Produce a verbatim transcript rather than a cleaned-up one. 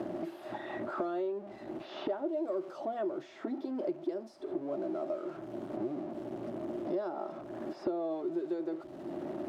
crying, shouting, or clamor, shrieking against one another. Yeah, so the, the, the